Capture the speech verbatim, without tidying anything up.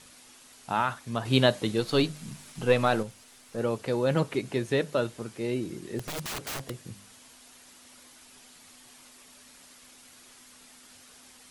Ah, imagínate, yo soy re malo. Pero qué bueno que, que sepas, porque es importante.